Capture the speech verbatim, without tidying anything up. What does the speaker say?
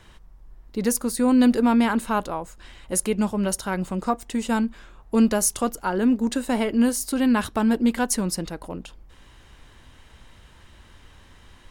Die Diskussion nimmt immer mehr an Fahrt auf. Es geht noch um das Tragen von Kopftüchern und das trotz allem gute Verhältnis zu den Nachbarn mit Migrationshintergrund.